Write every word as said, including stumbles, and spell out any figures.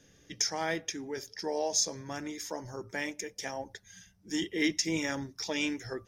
She tried to withdraw some money from her bank account. The A T M claimed her